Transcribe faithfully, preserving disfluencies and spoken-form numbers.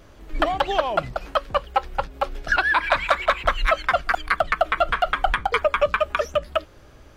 Problem.